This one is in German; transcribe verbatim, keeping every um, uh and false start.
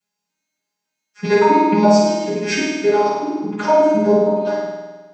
Viele Kunden lassen sich die Geschichte beraten und kaufen dann online.